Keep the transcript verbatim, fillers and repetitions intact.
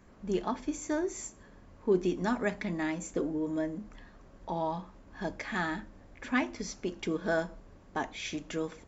The officers, who did not recognize the woman or her car, tried to speak to her, but she drove